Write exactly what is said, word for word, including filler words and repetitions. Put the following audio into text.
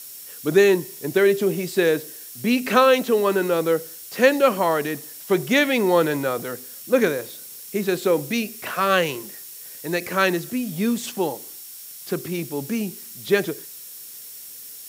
But then in thirty-two, he says, be kind to one another, tenderhearted, forgiving one another. Look at this. He says, so be kind. And that kindness, be useful to people. Be gentle.